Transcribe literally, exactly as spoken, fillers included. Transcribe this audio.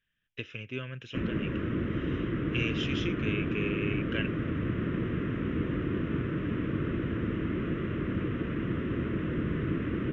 Definitivamente son Tonic. Eh, sí, sí, que, que gan-